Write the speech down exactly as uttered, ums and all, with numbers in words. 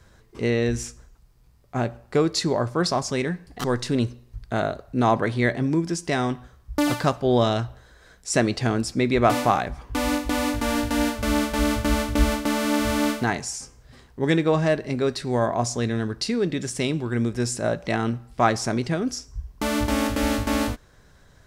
is uh, go to our first oscillator and our tuning uh, knob right here and move this down a couple uh, semitones, maybe about five. Nice. We're going to go ahead and go to our oscillator number two and do the same. We're going to move this uh, down five semitones.